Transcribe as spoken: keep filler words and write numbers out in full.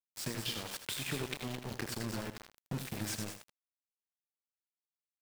Gesellschaft, Psychologie und Gesundheit und vieles mehr.